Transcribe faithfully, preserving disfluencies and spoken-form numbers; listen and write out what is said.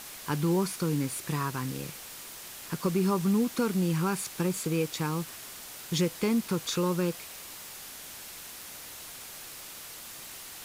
a dôstojné správanie. Ako by ho vnútorný hlas presviečal, že tento človek